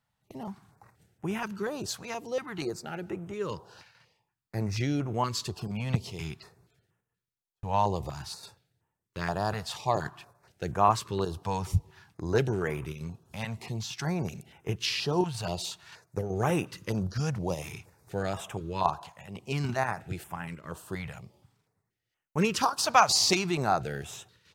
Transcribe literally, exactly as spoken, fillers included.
You know, we have grace. We have liberty. It's not a big deal. And Jude wants to communicate to all of us that at its heart, the gospel is both liberating and constraining. It shows us the right and good way for us to walk, and in that we find our freedom. When he talks about saving others,